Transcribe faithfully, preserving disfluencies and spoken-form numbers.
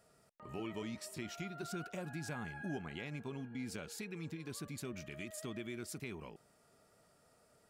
Volvo X C štirideset R-Design v omejeni ponudbi za sedemintrideset tisoč devetsto devetdeset evrov.